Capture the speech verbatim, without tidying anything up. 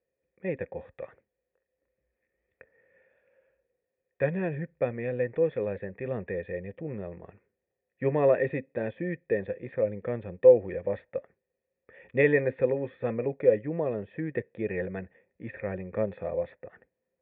meitä kohtaan. Tänään hyppäämme jälleen toisenlaiseen tilanteeseen ja tunnelmaan. Jumala esittää syytteensä Israelin kansan touhuja vastaan. Neljännessä luvussa saamme lukea Jumalan syytekirjelmän Israelin kansaa vastaan.